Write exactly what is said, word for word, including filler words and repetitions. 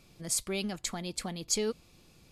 In the spring of twenty twenty-two,